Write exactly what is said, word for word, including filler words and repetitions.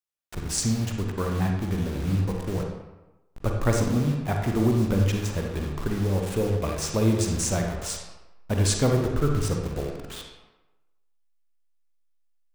for the scenes which were enacted in the meeting before it. But presently, after the wooden benches had been pretty well filled by slaves and Sagoths, I discovered the purpose of the boulders.